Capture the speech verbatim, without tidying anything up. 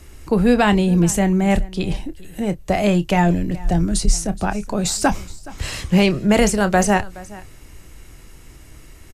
kuin hyvän ihmisen merkki, että ei käynyt nyt tämmöisissä paikoissa. No hei, Merja Sillanpää, sä